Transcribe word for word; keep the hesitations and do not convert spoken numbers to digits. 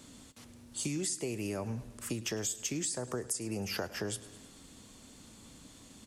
Hughes Stadium features two separate seating structures.